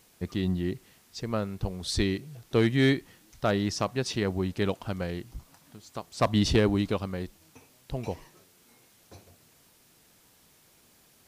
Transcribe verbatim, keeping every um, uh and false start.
嘅建議。請問同事對於第十一次嘅會議記錄係咪十十二次嘅會議記錄係咪通過？